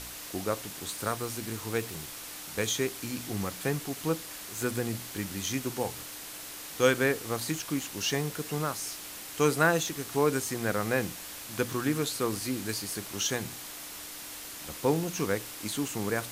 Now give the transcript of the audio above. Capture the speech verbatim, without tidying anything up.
когато пострада за греховете ни, беше и умъртвен по плът, за да ни приближи до Бога. Той бе във всичко изкушен като нас. Той знаеше какво е да си наранен, да проливаш сълзи, да си съкрушен. Напълно човек Исус умря в